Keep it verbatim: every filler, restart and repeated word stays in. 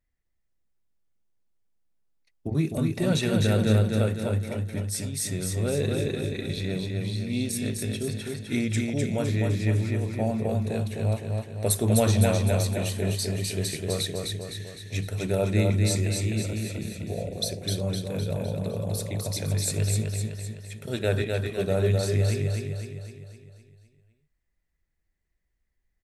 Oui, oui, on était en général dans étant petit, c'est vrai, euh, j'ai j'ai oublié certaines choses. Et du coup, moi, j'ai j'ai voulu reprendre en terre, tu vois. Parce que moi, généralement, ce que je fais, c'est je fais, c'est quoi, c'est quoi, c'est quoi. Je peux regarder une série, un film, bon, c'est plus dans, le- dans, dans, dans ce qui concerne les séries. Je peux regarder, regarder, regarder une série.